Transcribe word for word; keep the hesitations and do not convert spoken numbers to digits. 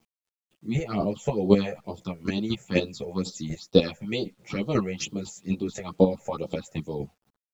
We are also aware of the many fans overseas that have made travel arrangements into Singapore for the festival.